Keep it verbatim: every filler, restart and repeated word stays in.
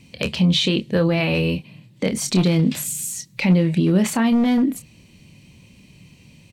It can shape the way that students kind of view assignments.